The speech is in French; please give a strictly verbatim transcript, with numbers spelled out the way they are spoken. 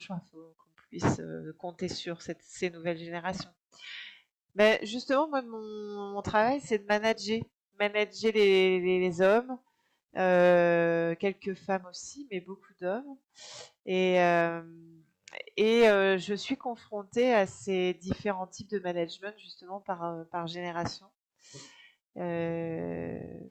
Il faut qu'on puisse euh, compter sur cette, ces nouvelles générations. Mais justement, moi, mon, mon travail, c'est de manager, manager les, les, les hommes, euh, quelques femmes aussi, mais beaucoup d'hommes. Et, euh, et euh, je suis confrontée à ces différents types de management, justement, par, par génération. Euh,